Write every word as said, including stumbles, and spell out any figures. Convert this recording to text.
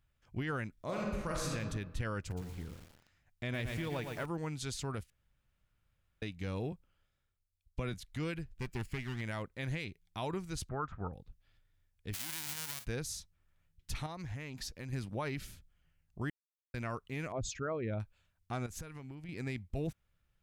We are in unprecedented territory here. And I feel like everyone's just sort of they go, but it's good that they're figuring it out. And hey, out of the sports world, if you didn't hear about this, Tom Hanks and his wife are in Australia on the set of a movie, and they both